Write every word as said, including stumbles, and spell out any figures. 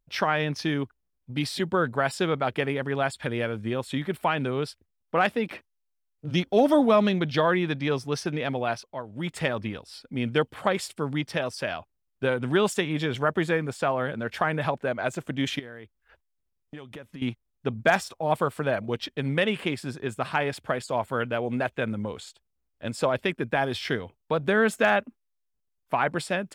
trying to be super aggressive about getting every last penny out of the deal. So you could find those. But I think the overwhelming majority of the deals listed in the M L S are retail deals. I mean, they're priced for retail sale. The, the real estate agent is representing the seller, and they're trying to help them as a fiduciary, you know, get the, the best offer for them, which in many cases is the highest priced offer that will net them the most. And so I think that that is true. But there is that five percent,